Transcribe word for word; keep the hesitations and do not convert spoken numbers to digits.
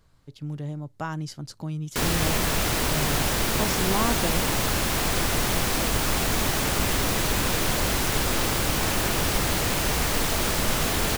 werd je moeder helemaal panisch, want ze kon je niet vinden. Uh, pas later...